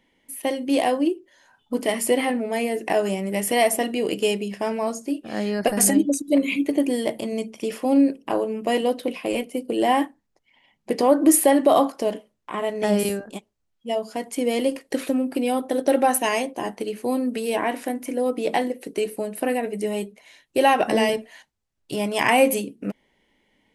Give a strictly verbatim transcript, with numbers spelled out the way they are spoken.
سلبي قوي، وتأثيرها المميز قوي، يعني تأثيرها سلبي وإيجابي، فاهمة قصدي؟ ايوه بس أنا فهمك. بشوف إن حتة ال- إن التليفون أو الموبايلات والحاجات دي كلها بتعود بالسلب أكتر على الناس ايوه. يعني. لو خدتي بالك الطفل ممكن يقعد تلات أربع ساعات على التليفون، بي عارفة انت اللي هو بيقلب في التليفون، يتفرج على فيديوهات، يلعب ايوه. ألعاب، يعني عادي.